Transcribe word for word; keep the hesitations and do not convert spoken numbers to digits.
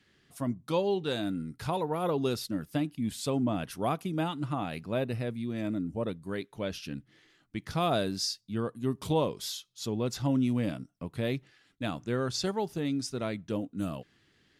From Golden, Colorado listener, thank you so much. Rocky Mountain High, glad to have you in, and what a great question. Because you're you're close, so let's hone you in, okay? Now, there are several things that I don't know.